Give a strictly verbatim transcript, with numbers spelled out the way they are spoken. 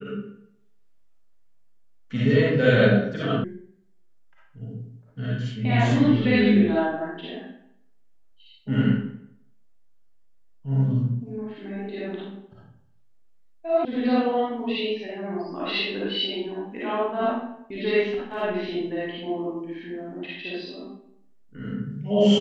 Bir de Ender herhalde değil mi? Evet, şimdi Yani uzun ismini süreli duyuyorum. güzel bence. Hı, anladım. Benim hoşuma gidiyordu. Öyle güzel olan o şeyi sevmem aslında. Aşırı da bir şeyim yok. Biraz da yüzeysel bir filmde gibi olduğunu düşünüyorum açıkçası. Hı. Olsun.